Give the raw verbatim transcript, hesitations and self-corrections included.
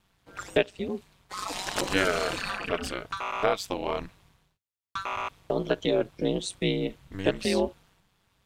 Jet fuel? Yeah, that's it. That's the one. Don't let your dreams be jet fuel.